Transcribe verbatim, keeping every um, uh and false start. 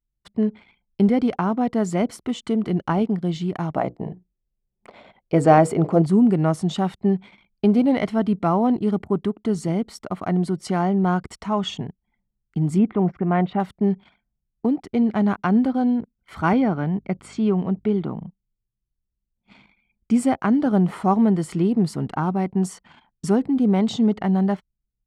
in der die Arbeiter selbstbestimmt in Eigenregie arbeiten. Er sah es in Konsumgenossenschaften, in denen etwa die Bauern ihre Produkte selbst auf einem sozialen Markt tauschen, in Siedlungsgemeinschaften und in einer anderen, freieren Erziehung und Bildung. Diese anderen Formen des Lebens und Arbeitens sollten die Menschen miteinander